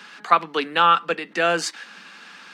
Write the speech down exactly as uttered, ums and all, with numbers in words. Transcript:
Probably not, but it does